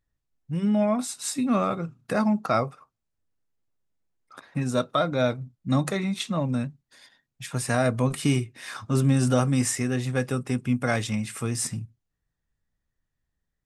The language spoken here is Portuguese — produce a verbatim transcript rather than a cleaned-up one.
Nossa senhora, até roncava. Eles apagaram. Não que a gente não, né? Tipo assim, ah, é bom que os meninos dormem cedo, a gente vai ter um tempinho pra gente. Foi assim.